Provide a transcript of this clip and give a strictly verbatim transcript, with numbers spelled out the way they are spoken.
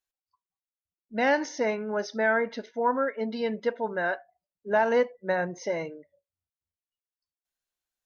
Mansingh was married to former Indian diplomat Lalit Mansingh.